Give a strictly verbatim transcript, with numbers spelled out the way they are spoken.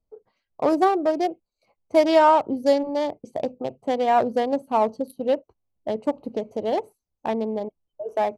O yüzden, böyle, tereyağı üzerine, işte, ekmek, tereyağı üzerine salça sürüp, eee, çok tüketiriz annemle özellikle.